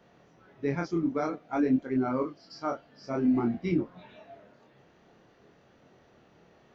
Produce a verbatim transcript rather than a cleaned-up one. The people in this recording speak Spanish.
deja su lugar al entrenador salmantino.